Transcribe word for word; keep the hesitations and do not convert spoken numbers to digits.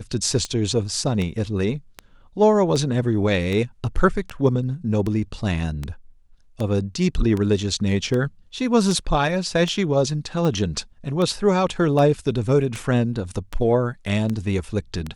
gifted sisters of sunny Italy, Laura was in every way a perfect woman nobly planned. Of a deeply religious nature, she was as pious as she was intelligent, and was throughout her life the devoted friend of the poor and the afflicted.